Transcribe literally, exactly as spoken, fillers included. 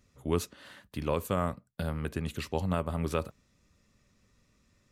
Kurs. Die Läufer, äh, mit denen ich gesprochen habe, haben gesagt,